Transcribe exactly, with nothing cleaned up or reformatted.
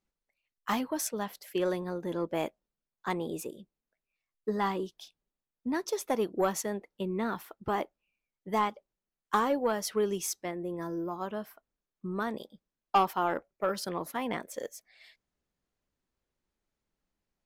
I was left feeling a little bit uneasy. Like, not just that it wasn't enough, but that I was really spending a lot of money of our personal finances